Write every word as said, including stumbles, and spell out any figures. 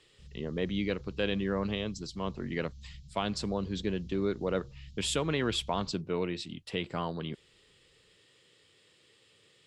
You know, maybe you got to put that into your own hands this month, or you got to find someone who's going to do it, whatever. There's so many responsibilities that you take on when you